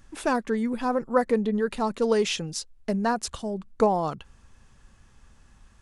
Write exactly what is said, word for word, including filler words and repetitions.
factor you haven't reckoned in your calculations, and that's called God.